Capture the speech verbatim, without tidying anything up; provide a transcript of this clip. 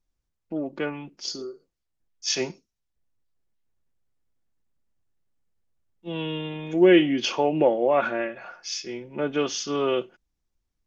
不跟子，行。嗯，未雨绸缪啊，还行，那就是